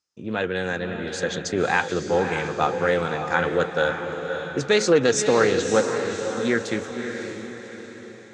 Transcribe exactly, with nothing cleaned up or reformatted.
You might have been in that interview session too after the bowl game about Braylon and kind of what the, it's basically the story is what year two